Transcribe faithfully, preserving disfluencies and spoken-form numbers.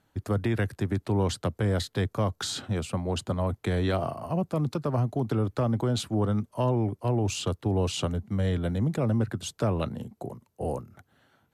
liittyvä direktiivi tulosta P S D kaksi, jos mä muistan oikein. Ja avataan nyt tätä vähän kuuntelijoille. Tämä on niin kuin ensi vuoden al- alussa tulossa nyt meille. Niin minkälainen merkitys tällä niin kuin on?